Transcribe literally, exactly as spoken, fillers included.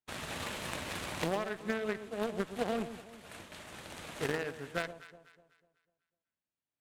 The water's nearly overflowing. It is. It's actually